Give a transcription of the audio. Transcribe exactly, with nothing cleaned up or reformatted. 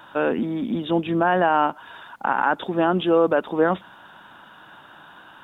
Euh, ils, ils ont du mal à, à, à trouver un job, à trouver un